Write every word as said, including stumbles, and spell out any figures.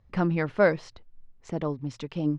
"Come here first," said old Mister King.